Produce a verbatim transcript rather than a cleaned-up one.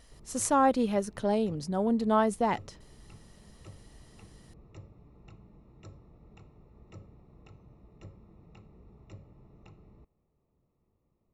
Society has claims, no one denies that.